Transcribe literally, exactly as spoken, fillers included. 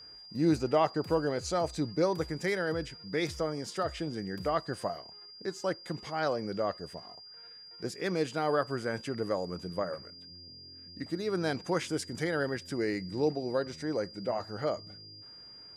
Use the Docker program itself to build the container image based on the instructions in your Docker file. It's like compiling the Docker file. This image now represents your development environment. You can even then push this container image to a global registry like the Docker Hub.